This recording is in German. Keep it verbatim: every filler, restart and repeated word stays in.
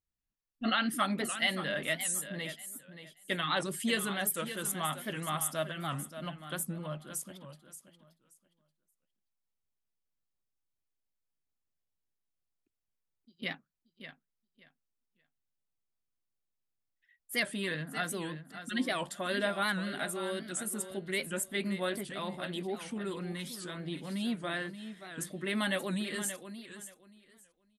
Von Anfang bis Ende, jetzt nicht. Genau, also vier Semester fürs Ma für den Master, wenn man noch das nur das Recht hat. Ja, ja, ja. Sehr viel. Also das finde ich ja auch toll daran. Also das ist das Problem. Deswegen wollte ich auch an die Hochschule und nicht an die Uni, weil das Problem an der Uni ist,